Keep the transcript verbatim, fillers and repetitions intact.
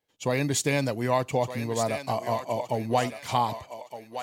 So I understand that we are talking so about a, a, a, a, a white cop